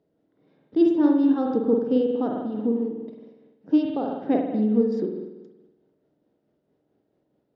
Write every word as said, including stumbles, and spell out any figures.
Please tell me how to cook Claypot Bee Hoon Claypot Crab Bee Hoon Soup.